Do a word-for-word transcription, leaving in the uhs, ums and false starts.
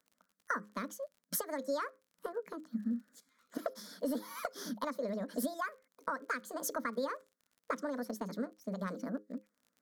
Α, εντάξει. Ψευδορκία. Εγώ κάτι. Ένα φίλο λίγο. Ζήλια. Εντάξει, ναι, συκοφαντία. Εντάξει, μόνο για ποδοσφαιριστές, ας πούμε. Στην Δεγκάνη, ξέρω εγώ.